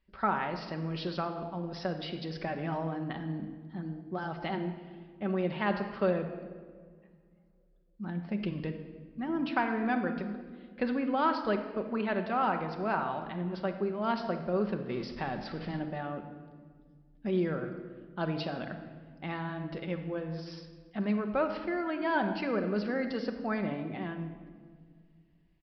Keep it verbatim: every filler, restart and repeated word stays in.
surprised, and was just all, all of a sudden she just got ill and and and left, and and we had had to put. I'm thinking, did now I'm trying to remember, did because we lost like, but we had a dog as well, and it was like we lost like both of these pets within about a year of each other, and it was, and they were both fairly young too, and it was very disappointing. And